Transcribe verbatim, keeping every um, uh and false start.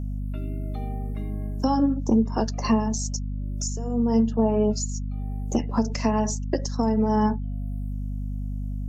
von dem Podcast Soul Mind Waves, der Podcast für Träumer